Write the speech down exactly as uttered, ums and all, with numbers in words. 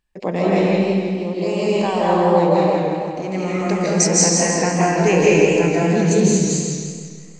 Por ahí Violeta o bueno, tiene momentos que no se sale tan de protagonistas.